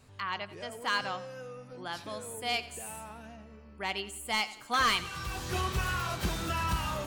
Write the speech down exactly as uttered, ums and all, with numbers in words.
Out of the saddle. Level six. Ready, set, climb.